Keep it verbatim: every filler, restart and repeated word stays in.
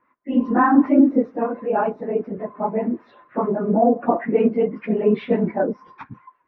These mountains historically isolated the province from the more populated Galician coast.